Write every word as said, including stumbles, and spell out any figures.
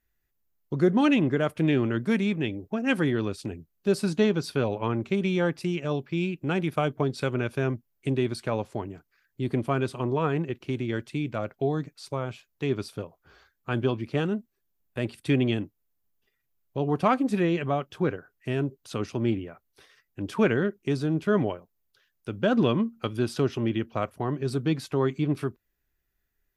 Well, good morning, good afternoon, or good evening, whenever you're listening. This is Davisville on K D R T L P ninety-five point seven F M in Davis, California. You can find us online at k d r t dot org slash Davisville. I'm Bill Buchanan. Thank you for tuning in. Well, we're talking today about Twitter and social media. And Twitter is in turmoil. The bedlam of this social media platform is a big story even for